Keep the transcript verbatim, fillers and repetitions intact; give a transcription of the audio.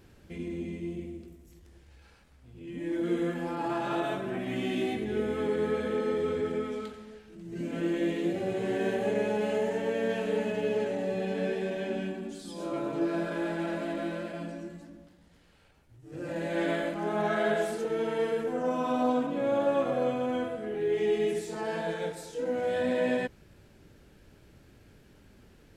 You have renewed the insolent. Their hearts turn from your precepts straight.